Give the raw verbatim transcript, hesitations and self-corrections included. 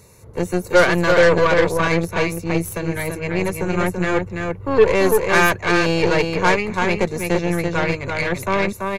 This is for this another, another water sign, Pisces, Sun, rising, and Venus in the North Node, who is at a, like, having to make a decision regarding an air sign.